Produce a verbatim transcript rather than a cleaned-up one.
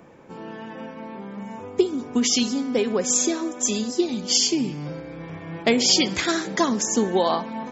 并不是因为我消极厌世，而是他告诉我